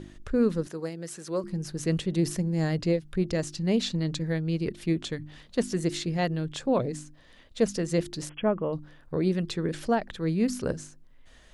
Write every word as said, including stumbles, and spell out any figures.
approve of the way Missus Wilkins was introducing the idea of predestination into her immediate future, just as if she had no choice, just as if to struggle or even to reflect were useless.